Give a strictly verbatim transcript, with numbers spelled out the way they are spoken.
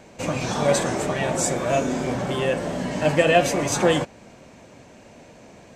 from Western France, so that would be it. I've got absolutely straight